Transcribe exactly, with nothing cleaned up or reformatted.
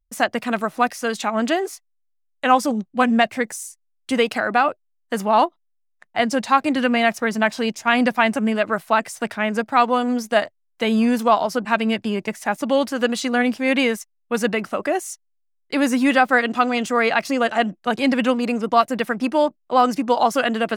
set that kind of reflects those challenges? And also, what metrics do they care about as well? And so talking to domain experts and actually trying to find something that reflects the kinds of problems that they use while also having it be accessible to the machine learning community is was a big focus. It was a huge effort, and Peng Wei and Shori actually like had like individual meetings with lots of different people. A lot of these people also ended up